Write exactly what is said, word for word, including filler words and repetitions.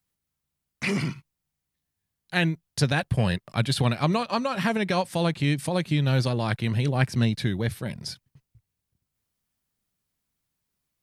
And to that point, I just want to, I'm not, I'm not having a go at Follow Q. Follow Q knows I like him. He likes me too. We're friends.